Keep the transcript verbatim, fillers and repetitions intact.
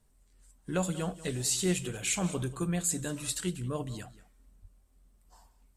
Lorient est le siège de la Chambre de commerce et d'industrie du Morbihan.